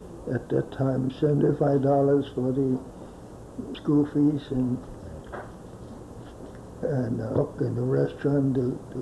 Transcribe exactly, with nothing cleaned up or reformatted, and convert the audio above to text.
at that time, seventy-five dollars for the school fees and and uh, book and the restaurant, the, the